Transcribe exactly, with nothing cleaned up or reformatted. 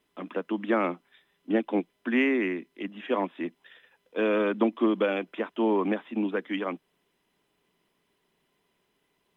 un plateau bien, bien complet et, et différencié. Euh, donc, euh, ben, Pierretot, merci de nous accueillir